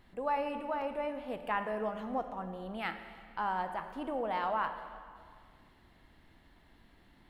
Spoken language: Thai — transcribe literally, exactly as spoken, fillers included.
ด้วยด้วยด้วยเหตุการณ์โดยรวมทั้งหมดตอนนี้เนี่ยจากที่ดูแล้วอ่ะ